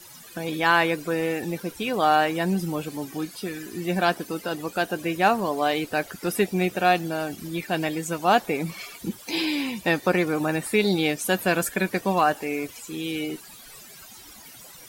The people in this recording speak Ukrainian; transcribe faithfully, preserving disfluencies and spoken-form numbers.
Я якби не хотіла, я не зможу, мабуть, зіграти тут адвоката диявола і так досить нейтрально їх аналізувати. Пориви в мене сильні, все це розкритикувати, всі